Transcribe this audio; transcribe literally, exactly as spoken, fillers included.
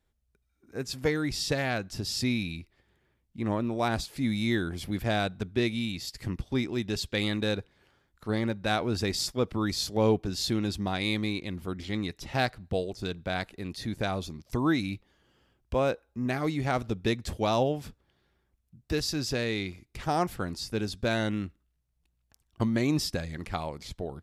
it's very sad to see, you know, in the last few years, we've had the Big East completely disbanded. Granted, that was a slippery slope as soon as Miami and Virginia Tech bolted back in two thousand three. But now you have the Big twelve. This is a conference that has been a mainstay in college sports.